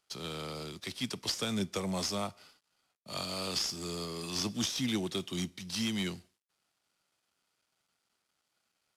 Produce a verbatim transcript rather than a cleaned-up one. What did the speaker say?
какие-то постоянные тормоза запустили вот эту эпидемию.